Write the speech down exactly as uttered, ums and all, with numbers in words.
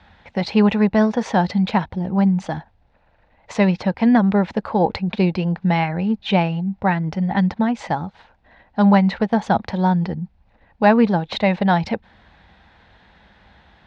that he would rebuild a certain chapel at Windsor. So he took a number of the court, including Mary, Jane, Brandon, and myself, and went with us up to London, where we lodged overnight at